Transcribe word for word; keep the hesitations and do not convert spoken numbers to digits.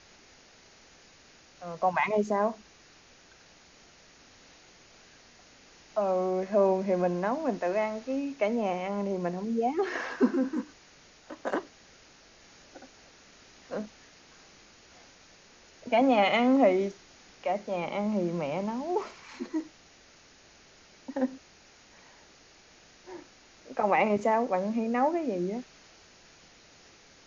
Ờ, còn bạn thì sao? Ừ, thường thì mình nấu mình tự ăn chứ cả nhà ăn thì mình hổng dám. Cả nhà ăn thì cả nhà ăn thì mẹ nấu. Còn bạn thì sao? Bạn hay nấu cái gì á?